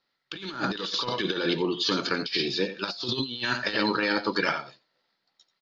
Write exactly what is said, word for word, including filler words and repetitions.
Prima dello scoppio della Rivoluzione francese la sodomia era un reato grave.